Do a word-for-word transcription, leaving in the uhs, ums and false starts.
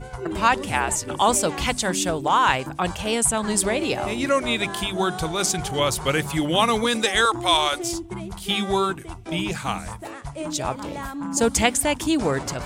podcast and also catch our show live on K S L News Radio. Now, you don't need a keyword to listen to us, but if you want to win the AirPods, keyword Beehive. Good job, Dave. So text that keyword to